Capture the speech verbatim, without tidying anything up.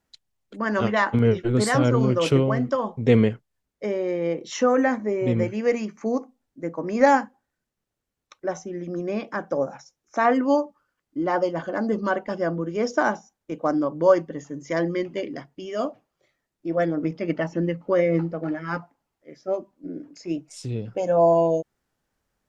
Bueno, A mira, mí me espera gusta un ver segundo, te mucho, cuento. dime, Eh, yo las de dime. delivery food, de comida, las eliminé a todas, salvo la de las grandes marcas de hamburguesas, que cuando voy presencialmente las pido, y bueno, viste que te hacen descuento con la app, eso mm, sí, Sí. pero